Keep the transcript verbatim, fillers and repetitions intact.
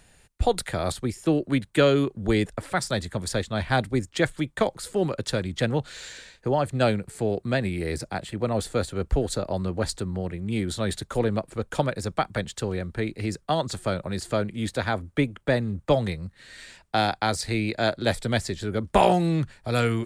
podcast, we thought we'd go with a fascinating conversation I had with Geoffrey Cox, former Attorney General, who I've known for many years, actually. When I was first a reporter on the Western Morning News, and I used to call him up for a comment as a backbench Tory M P, his answer phone on his phone used to have Big Ben bonging uh, as he uh, left a message. It would go, bong, hello,